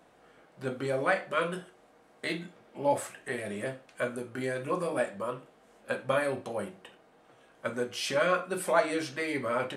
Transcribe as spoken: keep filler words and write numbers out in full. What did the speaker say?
There'd be a lightman in Loft area, and there'd be another lightman at Mile Point, and they'd shout the flyer's name out